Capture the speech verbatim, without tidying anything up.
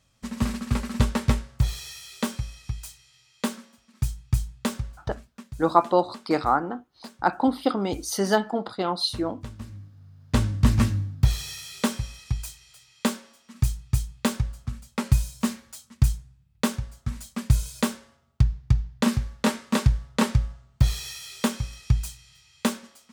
Le rapport Keiran a confirmé ces incompréhensions